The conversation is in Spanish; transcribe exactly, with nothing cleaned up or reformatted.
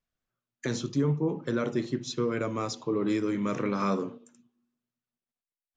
En su tiempo, el arte egipcio era más colorido y más relajado.